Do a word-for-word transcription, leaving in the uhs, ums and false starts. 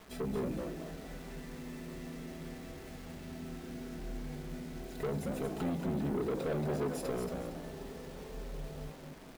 Die ganzen Fabriken, die wir da dran gesetzt haben.